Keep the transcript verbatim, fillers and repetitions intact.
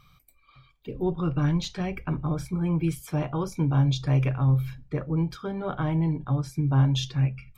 Der obere Bahnsteig am Außenring wies zwei Außenbahnsteige auf, der untere nur einen Außenbahnsteig.